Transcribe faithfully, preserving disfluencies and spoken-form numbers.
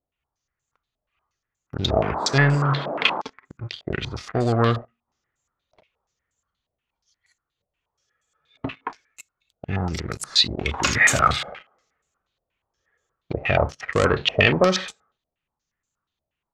Now it's in. And here's the follower. And let's see what we have. We have threaded chambers.